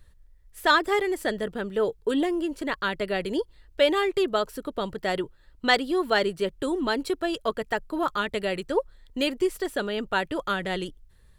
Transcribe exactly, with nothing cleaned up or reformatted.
సాధారణ సందర్భంలో, ఉల్లంఘించిన ఆటగాడిని పెనాల్టీ బాక్సుకు పంపుతారు మరియు వారి జట్టు మంచుపై ఒక తక్కువ ఆటగాడితో నిర్దిష్ట సమయం పాటు ఆడాలి.